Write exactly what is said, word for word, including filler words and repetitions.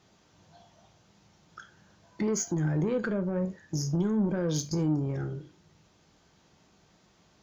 песня аллегровой с днем рождения.